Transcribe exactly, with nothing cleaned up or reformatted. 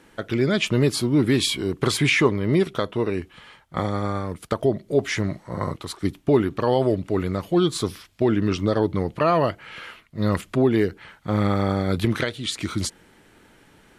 Так или иначе, но имеется в виду весь просвещенный мир, который в таком общем, так сказать, поле, правовом поле находится, в поле международного права, в поле демократических институтов.